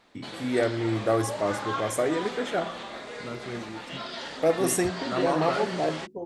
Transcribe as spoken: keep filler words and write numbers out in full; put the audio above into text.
que ia me dar o espaço para eu passar e ia me fechar. Não acredito. Para você entender a má vontade do povo.